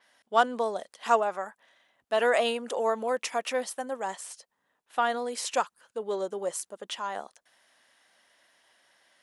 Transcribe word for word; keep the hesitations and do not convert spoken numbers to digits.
One bullet, however, better aimed or more treacherous than the rest, finally struck the will-o'-the-wisp of a child.